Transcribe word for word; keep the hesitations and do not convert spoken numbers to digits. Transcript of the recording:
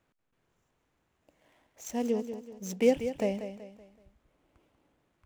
салют сбер т